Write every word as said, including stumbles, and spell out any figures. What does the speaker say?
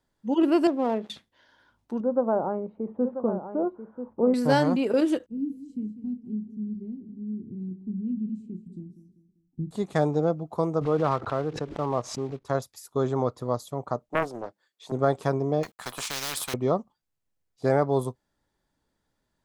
Burada da var. Burada da var aynı şey söz konusu. O Hı yüzden hı. bir öz, öz şefkat eğitimiyle bu e, konuya giriş yapacağız. Peki kendime bu konuda böyle hakaret etmem aslında ters psikoloji motivasyon katmaz mı? Şimdi ben kendime kötü şeyler söylüyorum. Yeme bozuk